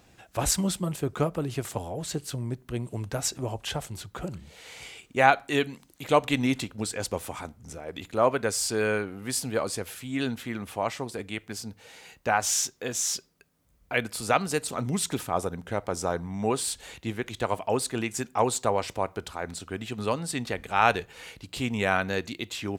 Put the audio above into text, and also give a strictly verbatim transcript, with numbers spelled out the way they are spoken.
Was muss man für körperliche Voraussetzungen mitbringen, um das überhaupt schaffen zu können? Ja, ähm, ich glaube, Genetik muss erstmal vorhanden sein. Ich glaube, das äh, wissen wir aus ja vielen, vielen Forschungsergebnissen, dass es eine Zusammensetzung an Muskelfasern im Körper sein muss, die wirklich darauf ausgelegt sind, Ausdauersport betreiben zu können. Nicht umsonst sind ja gerade die Kenianer, die Äthiopier,